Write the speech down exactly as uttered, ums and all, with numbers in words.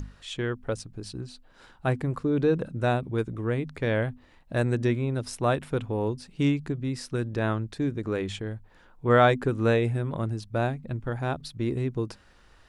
sheer precipices. I concluded that with great care and the digging of slight footholds, he could be slid down to the glacier, where I could lay him on his back and perhaps be able to